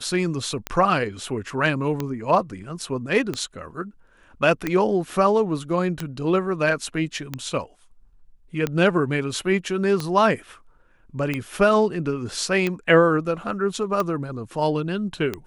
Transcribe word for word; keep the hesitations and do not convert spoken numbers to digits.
seen the surprise which ran over the audience when they discovered that the old fellow was going to deliver that speech himself. He had never made a speech in his life, but he fell into the same error that hundreds of other men have fallen into.